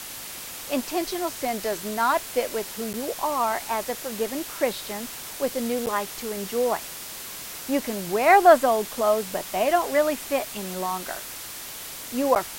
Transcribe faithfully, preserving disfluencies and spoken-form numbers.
Intentional sin does not fit with who you are as a forgiven Christian with a new life to enjoy. You can wear those old clothes, but they don't really fit any longer. You are